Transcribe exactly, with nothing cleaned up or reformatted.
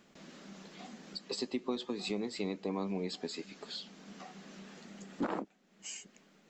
Este tipo de exposiciones tiene temas muy específicos.